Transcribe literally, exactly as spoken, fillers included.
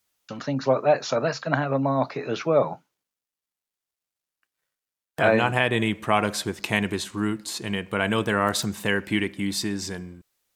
and things like that. So that's going to have a market as well. I've um, not had any products with cannabis roots in it, but I know there are some therapeutic uses and